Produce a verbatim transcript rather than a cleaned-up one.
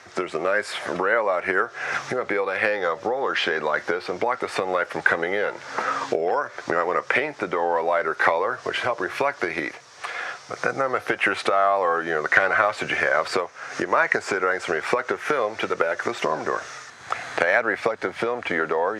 There's a nice rail out here. We might be able to hang a roller shade like this and block the sunlight from coming in. Or we might want to paint the door a lighter color, which will help reflect the heat. But that might not fit your style or, you know, the kind of house that you have, so you might consider adding some reflective film to the back of the storm door. To add reflective film to your door,